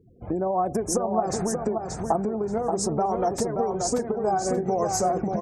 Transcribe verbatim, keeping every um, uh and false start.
You know, I did something last week that I'm really nervous about, and I can't really sleep at night anymore, son.